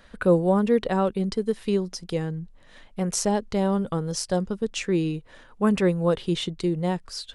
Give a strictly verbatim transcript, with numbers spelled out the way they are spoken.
Ko wandered out into the fields again and sat down on the stump of a tree, wondering what he should do next.